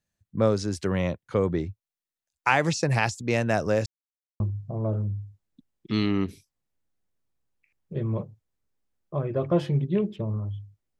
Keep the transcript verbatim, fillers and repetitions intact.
Moses, Durant, Kobe. Iverson has to be on that list. Hmm. E, Ayda kaçın gidiyor ki onlar?